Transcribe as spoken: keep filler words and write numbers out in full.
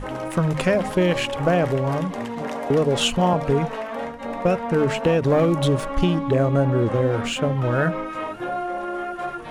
From Catfish to Babylon, a little swampy, but there's dead loads of peat down under there somewhere.